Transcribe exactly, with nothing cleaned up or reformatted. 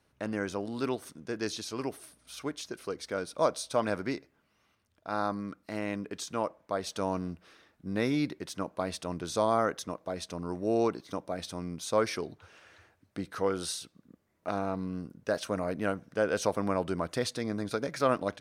and there is a little, there's just a little switch that flicks, goes, oh, it's time to have a beer. Um, and it's not based on need, it's not based on desire, it's not based on reward, it's not based on social, because um, that's when I, you know, that, that's often when I'll do my testing and things like that, because I don't like